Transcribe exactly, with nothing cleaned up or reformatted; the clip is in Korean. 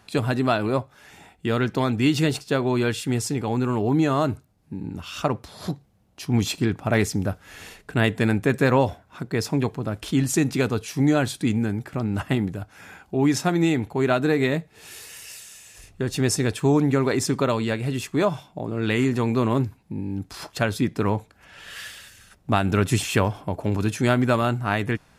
걱정하지 말고요. 열흘 동안 네 시간씩 자고 열심히 했으니까 오늘은 오면 음, 하루 푹 주무시길 바라겠습니다. 그 나이 때는 때때로 학교의 성적보다 키 일 센티미터가 더 중요할 수도 있는 그런 나이입니다. 오이삼이 님, 고일 아들에게 열심히 했으니까 좋은 결과 있을 거라고 이야기해 주시고요. 오늘 내일 정도는 음, 푹 잘 수 있도록 만들어 주십시오. 어, 공부도 중요합니다만 아이들